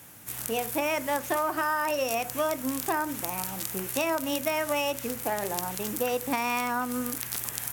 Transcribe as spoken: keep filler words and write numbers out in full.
He said so high it wouldn't come down to tell me the way to Far Landing Gate Town.